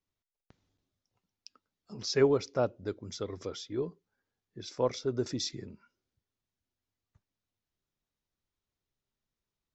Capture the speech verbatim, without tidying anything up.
El seu estat de conservació és força deficient.